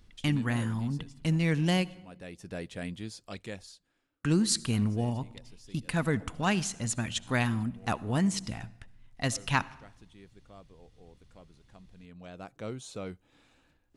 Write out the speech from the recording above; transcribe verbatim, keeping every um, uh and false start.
and round, and their leg. My day-to-day changes, I guess. Blueskin walked. He covered twice as much ground at one step as Cap. Strategy of the club or, or the club as a company and where that goes. So